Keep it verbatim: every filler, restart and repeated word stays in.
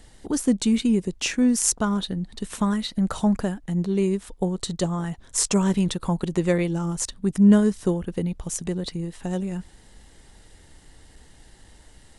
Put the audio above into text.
It was the duty of a true Spartan to fight and conquer and live or to die, striving to conquer to the very last, with no thought of any possibility of failure.